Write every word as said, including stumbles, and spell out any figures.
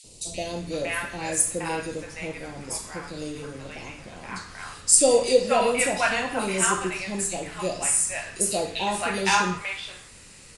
bandwidth as the negative program is percolating in the background. So if what ends up happening is it becomes like this. It's like affirmation